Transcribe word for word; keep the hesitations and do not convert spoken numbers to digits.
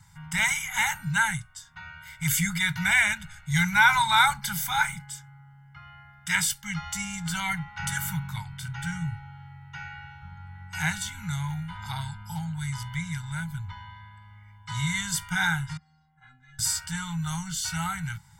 day and night. If you get mad, you're not allowed to fight. Desperate deeds are difficult to do. As you know, I'll always be eleven. Years pass, and there's still no sign of